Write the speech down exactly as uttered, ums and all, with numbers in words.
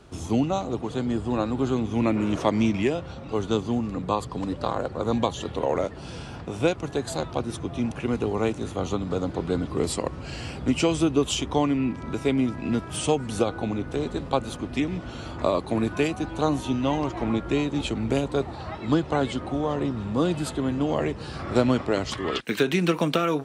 Dhuna, dhe kur themi dhuna, nuk është dhuna në një familje, por është dhe dhunë në bazë komunitare, edhe në bazë shtetërore. Dhe për te kësaj pa diskutim, krimet e urrejtjes vazhdojnë të bëhen problemi kryesor. Në qoftë se do të shikonim, le themi, në sobza komunitetin, pa diskutim, komuniteti transgjinor është komuniteti që mbetet më i paragjykuari, më i diskriminuari dhe më i përjashtuar. Në këtë ditë ndërkombëtare